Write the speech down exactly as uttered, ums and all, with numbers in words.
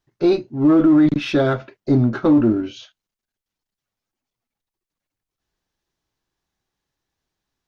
eight rotary shaft encoders.